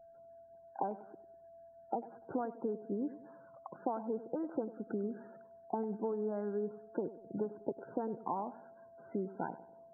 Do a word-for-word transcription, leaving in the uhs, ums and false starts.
ex- exploitative for his insensitive and voyeuristic depiction of suicide.